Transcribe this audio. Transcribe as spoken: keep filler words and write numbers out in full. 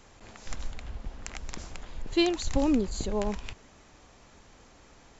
фильм вспомнить все